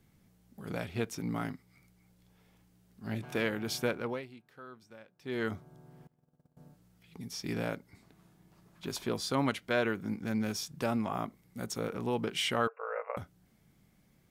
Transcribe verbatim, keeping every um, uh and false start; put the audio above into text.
where that hits in my, right there, just that, the way he curves that too. You can see that just feels so much better than, than this Dunlop. That's a, a little bit sharper of a